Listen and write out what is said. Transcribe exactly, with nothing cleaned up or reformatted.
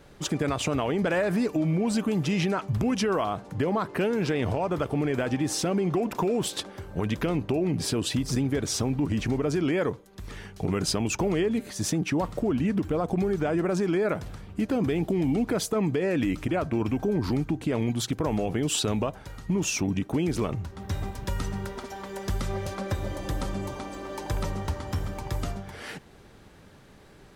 Música internacional. Em breve, o músico indígena Budjerah deu uma canja em roda da comunidade de samba em Gold Coast, onde cantou um de seus hits em versão do ritmo brasileiro. Conversamos com ele, que se sentiu acolhido pela comunidade brasileira, e também com Lucas Tambelli, criador do conjunto que é um dos que promovem o samba no sul de Queensland.